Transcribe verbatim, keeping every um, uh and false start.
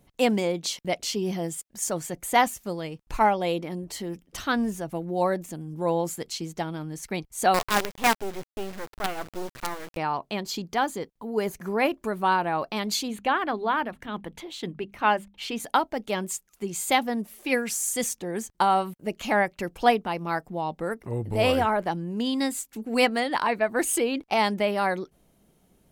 image that she has so successfully parlayed into tons of awards and roles that she's done on the screen. So I was happy to see her play a blue-collar gal, and she does it with great bravado, and she's got a lot of competition because she's up against the seven fierce sisters of the character played by Mark Wahlberg. Oh boy. They are the meanest women I've ever seen, and they are